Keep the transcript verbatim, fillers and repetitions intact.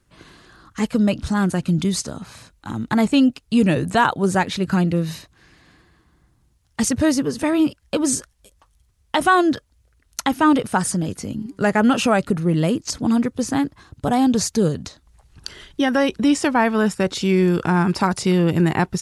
I can make plans, I can do stuff. Um, and I think, you know, that was actually kind of, I suppose it was very, it was, I found, I found it fascinating. Like, I'm not sure I could relate one hundred percent, but I understood. Yeah, the, these survivalists that you um, talked to in the episode,